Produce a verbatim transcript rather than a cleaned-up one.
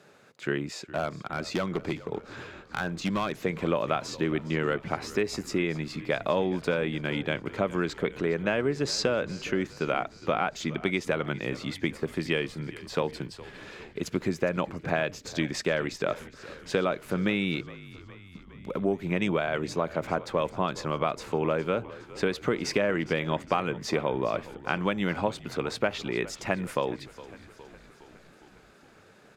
Um, as younger people, and you might think a lot of that's to do with neuroplasticity, and as you get older, you know, you don't recover as quickly, and there is a certain truth to that, but actually the biggest element is you speak to the physios and the consultants, it's because they're not prepared to do the scary stuff. So like for me, walking anywhere is like I've had twelve pints and I'm about to fall over, so it's pretty scary being off balance your whole life, and when you're in hospital especially, it's tenfold.